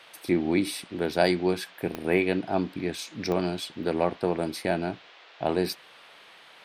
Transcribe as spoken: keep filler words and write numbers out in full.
Distribueix les aigües que reguen àmplies zones de l'Horta Valenciana a l'est.